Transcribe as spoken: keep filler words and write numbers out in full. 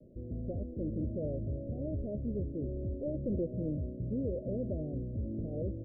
traction control, power passenger seat, air conditioning, rear airbag, power